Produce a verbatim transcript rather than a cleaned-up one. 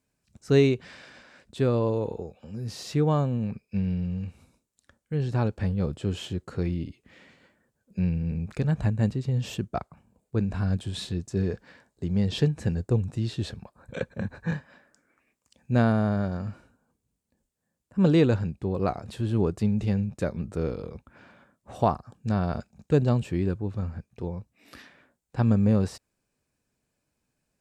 所以就希望嗯认识他的朋友就是可以嗯跟他谈谈这件事吧，问他就是这里面深层的动机是什么。那他们列了很多啦，就是我今天讲的话，那断章取义的部分很多，他们没有